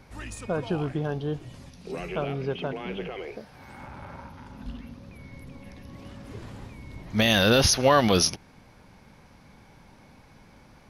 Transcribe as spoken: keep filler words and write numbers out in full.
Uh, Julie behind you. Roger um, that. Supplies are coming. Man, this swarm was